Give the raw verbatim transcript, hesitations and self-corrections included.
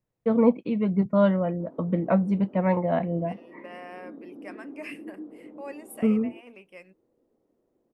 في أغنية ايه بالجيتار ولا بال- قصدي بالكمانجا ولا؟ بال بالكمانجا. هو لسه مم. قايلها لي كان